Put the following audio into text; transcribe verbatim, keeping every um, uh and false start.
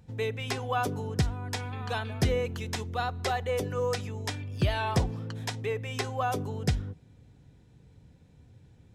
Baby, you are good. Come take you to Papa, they know you. Yeah, baby, you are good.